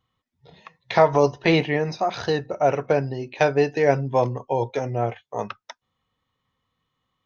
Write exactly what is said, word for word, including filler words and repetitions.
Cafodd peiriant achub arbennig hefyd ei anfon o Gaernarfon.